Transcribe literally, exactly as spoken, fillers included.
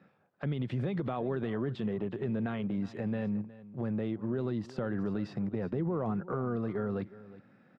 I mean, if you think about where they originated in the nineties, and then when they really started releasing, yeah, they were on early, early